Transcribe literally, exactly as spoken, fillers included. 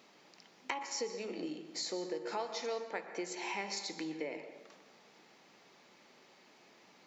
Absolutely. So the cultural practice has to be there.